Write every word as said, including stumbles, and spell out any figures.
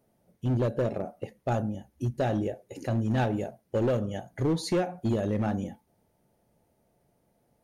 Inglaterra, España, Italia, Escandinavia, Polonia, Rusia y Alemania.